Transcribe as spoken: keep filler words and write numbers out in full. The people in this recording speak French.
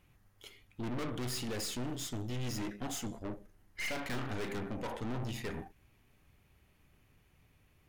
Les modes d'oscillation sont divisés en sous-groupes, chacun avec un comportement différent.